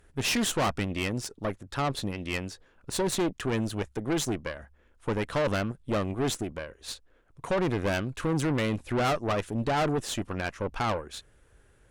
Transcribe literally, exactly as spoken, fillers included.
The Shuswap Indians, like the Thompson Indians, associate twins with the grizzly bear, for they call them young grizzly bears. According to them, twins remain throughout life endowed with supernatural powers.